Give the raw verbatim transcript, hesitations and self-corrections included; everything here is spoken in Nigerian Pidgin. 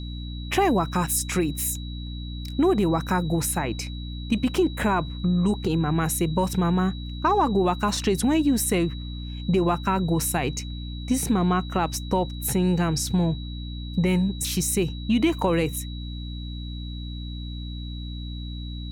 Try waka straight. No dey waka go side. The pikin crab look im mama say, but mama, how I go waka straight when you say dey waka go side? This mama crab stop think am small. Then she say, you dey correct.